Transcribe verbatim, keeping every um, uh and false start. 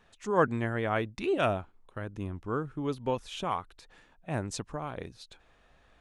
"Extraordinary idea!" cried the Emperor, who was both shocked and surprised.